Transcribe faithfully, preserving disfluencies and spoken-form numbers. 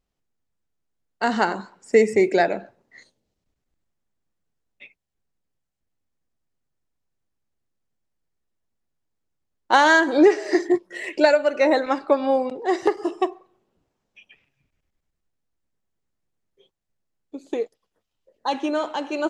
Ajá, sí, sí, claro. Ah, claro, porque es el más común. Sí. Aquí no, aquí no